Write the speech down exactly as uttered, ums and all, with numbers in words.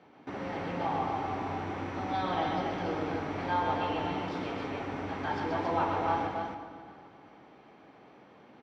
ที่บอกต้องเล่าอะไรให้เธอไม่เล่าวันนี้ไม่เขียนอัตราชีวประวัติว่า